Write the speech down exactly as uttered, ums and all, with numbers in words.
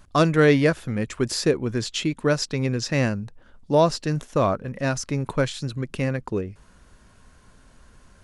Andrei Yefimych would sit with his cheek resting in his hand, lost in thought and asking questions mechanically.